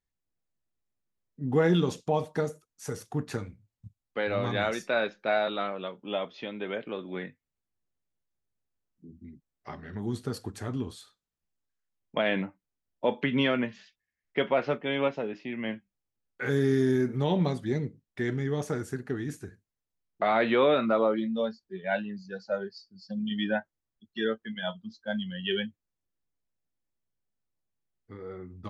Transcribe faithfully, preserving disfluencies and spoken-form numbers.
Güey, los podcasts se escuchan. Pero no ya ahorita está la, la, la opción de verlos, güey. A mí me gusta escucharlos. Bueno, opiniones. ¿Qué pasó? ¿Qué me ibas a decirme? Eh, no, más bien, ¿qué me ibas a decir que viste? Ah, yo andaba viendo este Aliens, ya sabes, es en mi vida. Y quiero que me abduzcan y me lleven. Uh,